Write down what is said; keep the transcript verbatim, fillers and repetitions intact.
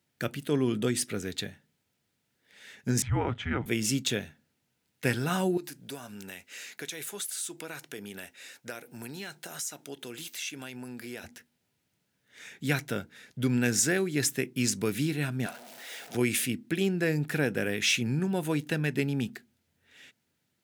Capitolul doisprezece. În ziua aceea vei zice: Te laud, Doamne, căci ai fost supărat pe mine, dar mânia ta s-a potolit și m-ai mângâiat. Iată, Dumnezeu este izbăvirea mea. Voi fi plin de încredere și nu mă voi teme de nimic.